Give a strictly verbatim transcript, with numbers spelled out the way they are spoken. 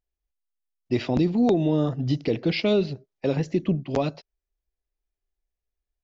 Défendez-vous, au moins, dites quelque chose ! Elle restait toute droite.